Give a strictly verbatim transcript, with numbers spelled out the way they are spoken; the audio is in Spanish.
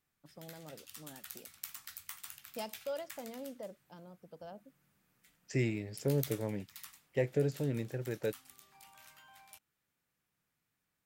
No son una monarquía. ¿Qué actor español inter... Ah, no, ¿te toca darte? Sí, esto me tocó a mí. ¿Qué actor español interpreta